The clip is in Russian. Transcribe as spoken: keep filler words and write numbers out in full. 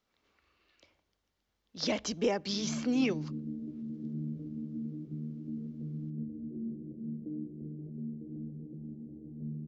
Я тебе объяснил.